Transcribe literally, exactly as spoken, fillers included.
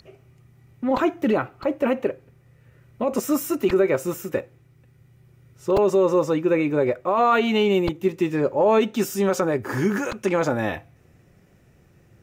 もう入ってるやん。入ってる入ってる。あとスッスっていくだけや、スッスって。そうそうそうそう、いくだけいくだけ。ああ、いいねいいねいいね、いってるいってるいってる。おー、一気に進みましたね。ぐぐーっときましたね。